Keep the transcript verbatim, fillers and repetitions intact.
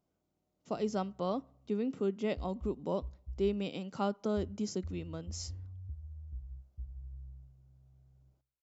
For example, during project or group work, they may encounter disagreements.